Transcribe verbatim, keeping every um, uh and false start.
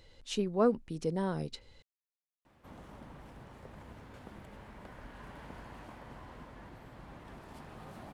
She won't be denied.